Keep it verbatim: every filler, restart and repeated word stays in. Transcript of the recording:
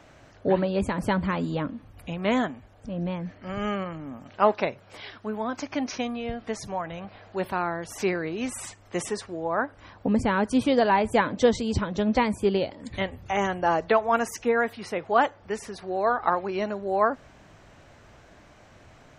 我们也想像他一样。Amen. Amen. Mm, okay. We want to continue this morning with our series, This is War. 我们想要继续的来讲，这是一场征战系列。And, and uh, don't want to scare if you say, what? This is war? Are we in a war?